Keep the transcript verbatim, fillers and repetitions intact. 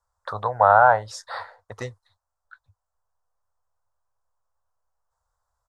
tudo mais. E tem